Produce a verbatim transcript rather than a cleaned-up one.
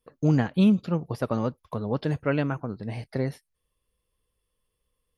una intro, o sea, cuando, vos- cuando vos tenés problemas, cuando tenés estrés,